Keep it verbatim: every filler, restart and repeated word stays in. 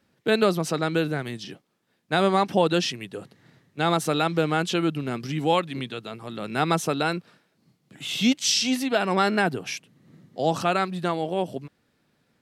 بنداز مثلا بره دم جی، نه به من پاداشی میداد، نه مثلا به من چه بدونم ریواردی میدادن، حالا نه مثلا هیچ چیزی برا من نداشت. آخرم دیدم آقا خب